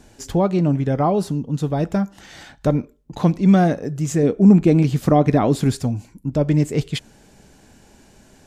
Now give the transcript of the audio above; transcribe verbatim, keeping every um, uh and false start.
ins Tor gehen und wieder raus und, und so weiter, dann kommt immer diese unumgängliche Frage der Ausrüstung. Und da bin ich jetzt echt gespannt.